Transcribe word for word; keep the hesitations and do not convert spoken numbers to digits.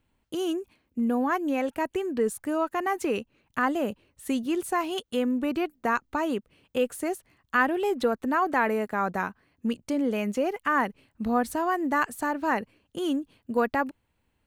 ᱤᱧ ᱱᱚᱶᱟ ᱧᱮᱞ ᱠᱟᱛᱮᱧ ᱨᱟᱹᱥᱠᱟᱹ ᱟᱠᱟᱱᱟ ᱡᱮ ᱟᱞᱮ ᱥᱤᱜᱤᱞ ᱥᱟᱹᱦᱤᱡ ᱮᱢᱵᱮᱰᱰᱮᱰ ᱫᱟᱜ ᱯᱟᱭᱤᱯ ᱮᱠᱥᱮᱥ ᱟᱨᱚ ᱞᱮ ᱡᱚᱛᱱᱟᱣ ᱫᱟᱲᱮ ᱠᱟᱣᱫᱟ ᱾ ᱢᱤᱫᱴᱟᱝ ᱞᱮᱸᱡᱮᱨ ᱟᱨ ᱵᱷᱚᱨᱥᱟᱣᱟᱱ ᱫᱟᱜ ᱥᱟᱨᱵᱷᱟᱨ ᱤᱧ ᱜᱚᱴᱟᱵᱩᱴᱟᱹ